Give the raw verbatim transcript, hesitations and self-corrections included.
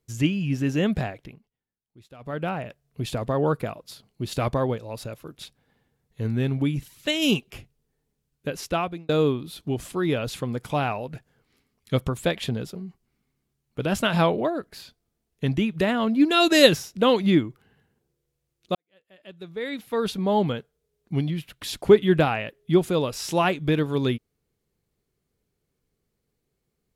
Z's is impacting. We stop our diet. We stop our workouts. We stop our weight loss efforts. And then we think that stopping those will free us from the cloud of perfectionism. But that's not how it works. And deep down, you know this, don't you? Like at the very first moment when you quit your diet, you'll feel a slight bit of relief.